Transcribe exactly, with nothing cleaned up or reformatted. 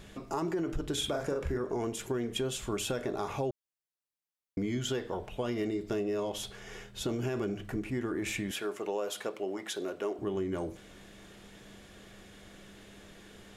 I'm going to put this back up here on screen just for a second. I hope music or play anything else. So I'm having computer issues here for the last couple of weeks and I don't really know